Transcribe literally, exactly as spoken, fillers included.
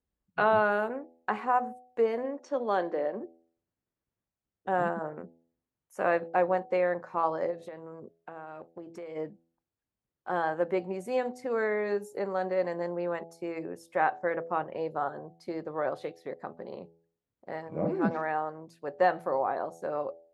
Um, I have been to London. Mhm. Um, so I, I went there in college and uh, we did uh, the big museum tours in London, and then we went to Stratford upon Avon to the Royal Shakespeare Company, and we hung Oh, around with them for a while. So